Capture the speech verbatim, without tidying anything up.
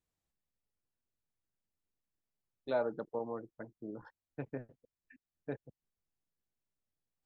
Claro, ya puedo morir tranquilo.